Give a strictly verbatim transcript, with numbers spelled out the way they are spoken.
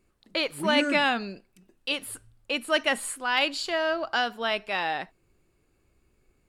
It's weird. like um, it's it's like a slideshow of like a